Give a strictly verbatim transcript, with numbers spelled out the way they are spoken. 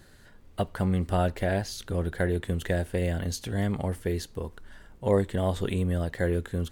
Upcoming podcasts, go to Cardio Coombs Cafe on Instagram or Facebook, or you can also email at cardio coombs